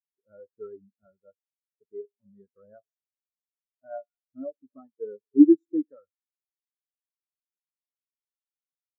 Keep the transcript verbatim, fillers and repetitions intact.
uh, during uh, the debate on the address. Uh, I also thank the previous speaker,